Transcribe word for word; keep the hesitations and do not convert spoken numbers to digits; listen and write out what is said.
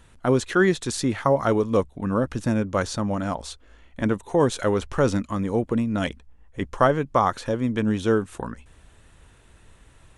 I was curious to see how I would look when represented by someone else, and of course I was present on the opening night, a private box having been reserved for me.